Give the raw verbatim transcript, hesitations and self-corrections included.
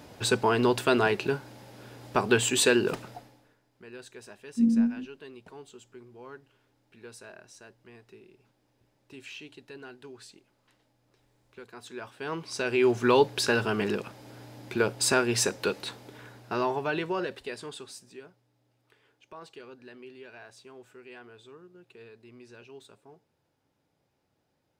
je sais pas, une autre fenêtre là, par-dessus celle-là. Mais là, ce que ça fait, c'est que ça rajoute un icône sur Springboard, puis là, ça, ça te met tes, tes fichiers qui étaient dans le dossier. Puis là, quand tu le refermes, ça réouvre l'autre, puis ça le remet là. Puis là, ça reset tout. Alors, on va aller voir l'application sur Cydia. Je pense qu'il y aura de l'amélioration au fur et à mesure, là, que des mises à jour se font.